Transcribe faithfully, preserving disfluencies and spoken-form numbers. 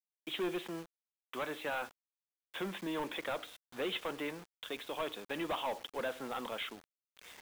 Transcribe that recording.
Ich will wissen, du hattest ja fünf Millionen Pickups. Welche von denen trägst du heute, wenn überhaupt? Oder ist es ein anderer Schuh?